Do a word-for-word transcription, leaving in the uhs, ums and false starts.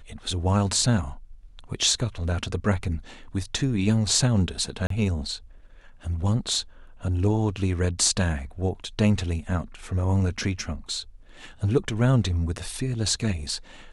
It was a wild sow, which scuttled out of the bracken with two young sounders at her heels, and once a lordly red stag walked daintily out from among the tree trunks, and looked around him with a fearless gaze